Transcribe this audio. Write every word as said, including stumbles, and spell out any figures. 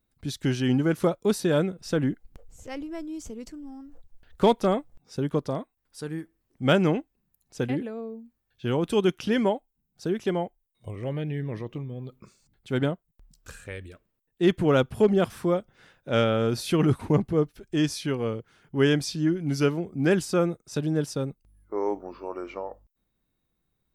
puisque j'ai une nouvelle fois Océane. Salut. Salut Manu, salut tout le monde. Quentin. Salut Quentin. Salut. Manon. Salut. Hello. J'ai le retour de Clément. Salut Clément. Bonjour Manu, bonjour tout le monde. Tu vas bien ? Très bien. Et pour la première fois euh, sur le coin pop et sur euh, Y M C U, nous avons Nelson. Salut Nelson. Oh, bonjour les gens.